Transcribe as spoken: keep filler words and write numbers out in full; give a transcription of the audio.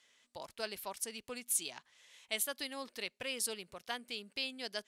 alle forze di polizia. È stato inoltre preso l'importante impegno ad